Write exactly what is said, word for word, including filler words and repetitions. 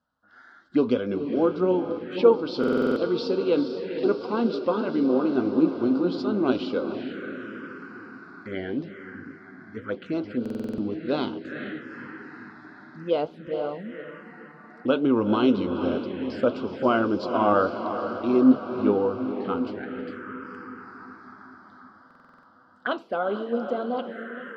You'll get a new wardrobe, chauffeur service every city, and, and a prime spot every morning on Wink Winkler's Sunrise Show. And if I can't continue with that... Yes, Bill? Let me remind you that such requirements are in your contract. I'm sorry you went down that